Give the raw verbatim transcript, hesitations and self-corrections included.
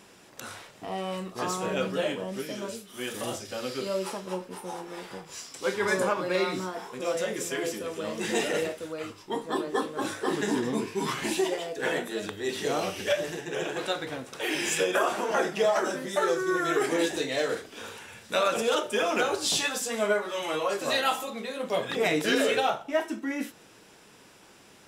Um, yeah, on yeah, really, Wednesday night. Real classic, I look good. You always have it up before I make it. Like you're meant to have a baby. Like, don't take it seriously. Like, Wednesday, you have to wait until Wednesday night. Yeah, there's a video on it. What type of cancer? Say that. Oh my god, that video is going to be the worst thing ever. No, that's you're not doing it. That was the shittest thing I've ever done in my life. Because you're not fucking doing it properly. Yeah, you see that? You have to breathe.